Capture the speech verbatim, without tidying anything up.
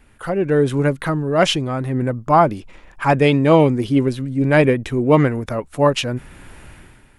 Creditors would have come rushing on him in a body, had they known that he was united to a woman without fortune.